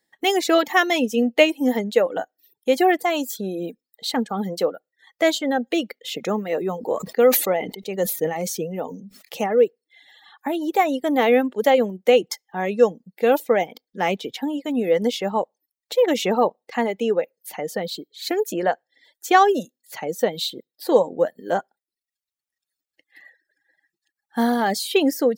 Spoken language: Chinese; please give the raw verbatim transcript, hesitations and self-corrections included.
那个时候他们已经 dating 很久了，也就是在一起上床很久了。但是呢 Big 始终没有用过 girlfriend 这个词来形容 Carrie。而一旦一个男人不再用 date 而用 girlfriend 来指称一个女人的时候，这个时候他的地位才算是升级了，交易才算是坐稳了。啊，迅速